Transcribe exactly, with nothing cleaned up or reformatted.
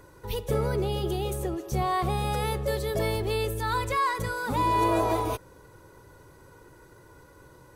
भी तूने ये सोचा है तुझ में भी सौ जादू है।